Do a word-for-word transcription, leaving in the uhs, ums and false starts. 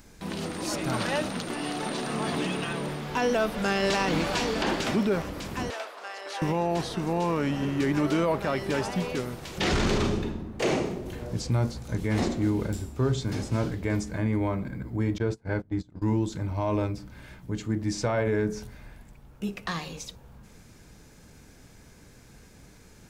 Stop. I love my life. L'odeur. Souvent, souvent, il y a une odeur caractéristique. It's not against you as a person, it's not against anyone. We just have these rules in Holland, which we decided. Big eyes.